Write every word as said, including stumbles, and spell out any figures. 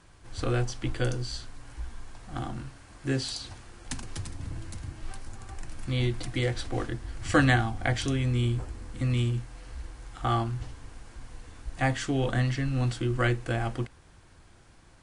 So that's because um, this needed to be exported for now. Actually, in the in the um, actual engine, once we write the application.